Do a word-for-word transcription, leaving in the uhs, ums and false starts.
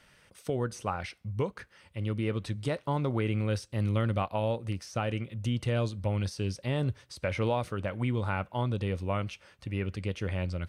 forward slash book, and you'll be able to get on the waiting list and learn about all the exciting details, bonuses, and special offer that we will have on the day of launch to be able to get your hands on a